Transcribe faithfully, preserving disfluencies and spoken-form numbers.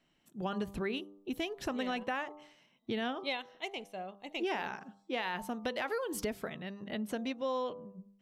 one to three, you think? Something yeah. like that? You know? Yeah, I think so. I think yeah. so. Yeah. Some, but everyone's different. And, and some people